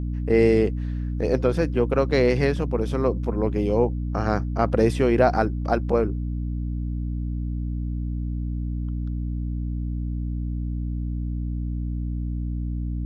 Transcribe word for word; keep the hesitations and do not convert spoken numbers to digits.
Eh, entonces yo creo que es eso, por eso lo, por lo que yo ajá, aprecio ir a- al, al pueblo.